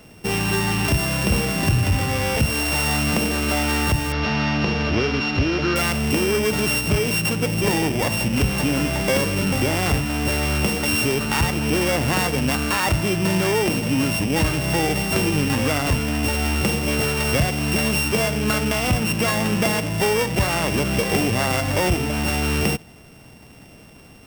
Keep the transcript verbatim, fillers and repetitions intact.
Well, he stood right there with his face to the floor, watching looking up and down. He said, I'm there hiding, I didn't know you was the one for fooling around. That too bad, my man's gone back for a while up to Ohio.